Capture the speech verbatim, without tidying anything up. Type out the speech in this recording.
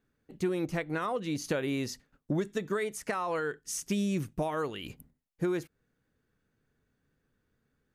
doing technology studies with the great scholar Steve Barley, who is